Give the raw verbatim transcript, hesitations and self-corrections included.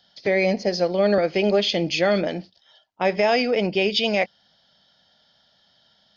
experience as a learner of English and German, I value engaging activities